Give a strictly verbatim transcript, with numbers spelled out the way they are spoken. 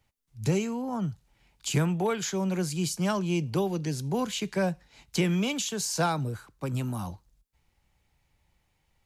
Да и он, чем больше он разъяснял ей доводы сборщика, тем меньше сам их понимал.